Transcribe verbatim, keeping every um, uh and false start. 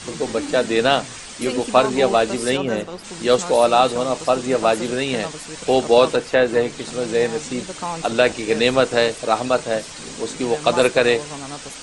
उनको बच्चा देना ये को फ़र्ज़ या वाजिब नहीं है, या उसको औलाद होना फ़र्ज़ या वाजिब नहीं है। वो बहुत अच्छा है, ज़ह किस्मत ज़ह नसीब अल्लाह की नेमत है, रहमत है, उसकी वो कदर करे।